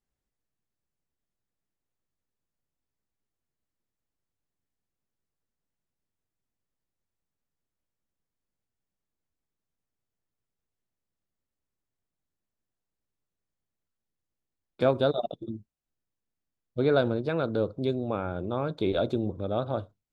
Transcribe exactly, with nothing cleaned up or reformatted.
Câu trả lời với cái lời mình chắc chắn là được, nhưng mà nó chỉ ở chừng mực nào đó thôi.